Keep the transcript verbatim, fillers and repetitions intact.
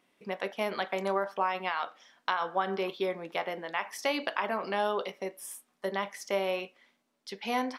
significant. Like I know we're flying out uh, one day here and we get in the next day, but I don't know if it's the next day Japan